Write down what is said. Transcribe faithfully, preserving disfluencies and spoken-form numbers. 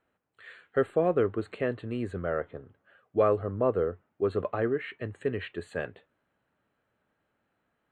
Her father was Cantonese American, while her mother was of Irish and Finnish descent.